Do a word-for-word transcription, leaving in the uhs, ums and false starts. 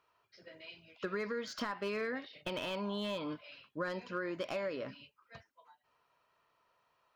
The rivers Tiber and Aniene run through the area.